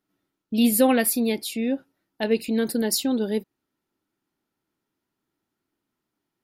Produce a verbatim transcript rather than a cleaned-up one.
Lisant la signature avec une intonation de révérence.